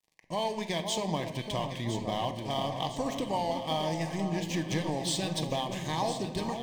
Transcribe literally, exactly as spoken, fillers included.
Oh, we got so much to talk to you about. Uh, uh, first of all, uh, just your general sense about how the Democrats